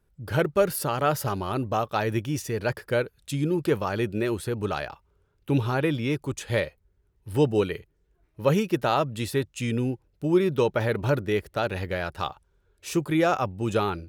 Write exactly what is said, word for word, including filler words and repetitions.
گھر پر سارا سامان باقاعدگی سے رکھ کر چینو کے والد نے اسے بلایا، تمہارے لیے کچھ ہے؟ وہ بولے، وہی کتاب جسے چینو پوری دوپہر بھر دیکھتا رہ گیا تھا، شکریہ ابو جان!